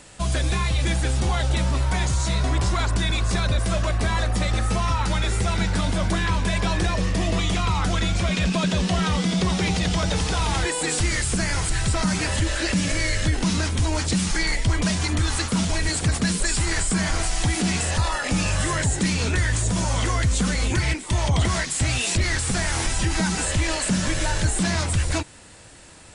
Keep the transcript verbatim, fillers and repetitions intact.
Denying this is working profession. We trust in each other, so we're bound to take it far. When the summit comes around, they gon' know who we are. When he traded for the world, we're reaching for the stars. This is your sounds. Sorry if you couldn't hear it. We will influence your spirit. We're making music for winners, cause this is your sounds. We mix our heat, your steam, lyrics for your dream, written for your team. Your sounds. You got the skills, we got the sounds. Come